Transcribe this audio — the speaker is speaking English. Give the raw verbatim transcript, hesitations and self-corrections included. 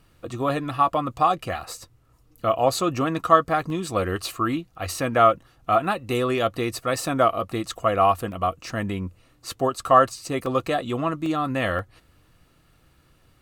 to go ahead and hop on the podcast. Uh, also, join the Card Pack newsletter. It's free. I send out, uh, not daily updates, but I send out updates quite often about trending sports cards to take a look at. You'll want to be on there.